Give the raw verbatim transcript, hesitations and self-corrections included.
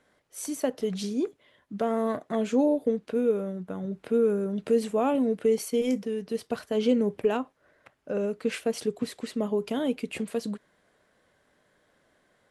Si ça te dit, ben un jour on peut, euh, ben, on peut, euh, on peut se voir et on peut essayer de, de se partager nos plats, euh, que je fasse le couscous marocain et que tu me fasses goûter.